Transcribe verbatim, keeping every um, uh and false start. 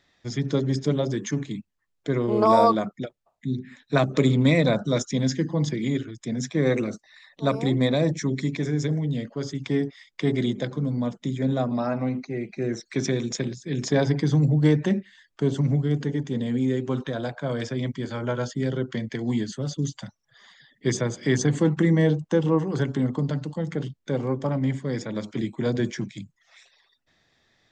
No sé si tú has visto las de Chucky, pero la, No, la, la, la primera las tienes que conseguir, tienes que verlas. La ¿qué? primera de Chucky, que es ese muñeco así que, que grita con un martillo en la mano y que, que, es, que se, él, se, él se hace que es un juguete, pero es un juguete que tiene vida y voltea la cabeza y empieza a hablar así de repente. Uy, eso asusta. Esas, ese fue el primer terror, o sea, el primer contacto con el que- terror para mí fue esa, las películas de Chucky.